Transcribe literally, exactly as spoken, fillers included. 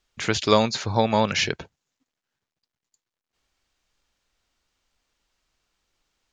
interest loans for home ownership.